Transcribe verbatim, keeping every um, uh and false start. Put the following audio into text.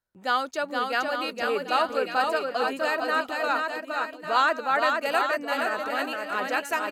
गांवच्या भुरग्यांमदीं भेदभाव करपाचो अधिकार ना तुका. वाद वाडत गेलो तेन्ना नातवांनी आज्याक सांगलें